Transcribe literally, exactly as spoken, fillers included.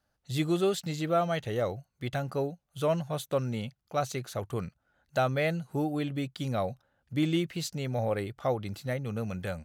जिगुजौ स्निजिबा मायथाइयाव बिथांखौ जन हस्टननि क्लासिक सावथुन द मैन हु विल बी किंगआव बिली फिशनी महरै फाव दिन्थिनाय नुनो मोनदों।